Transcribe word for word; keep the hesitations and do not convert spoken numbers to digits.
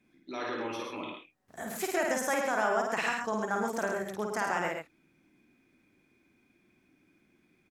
فكرة السيطرة والتحكم من المفترض أن تكون تابعة لك.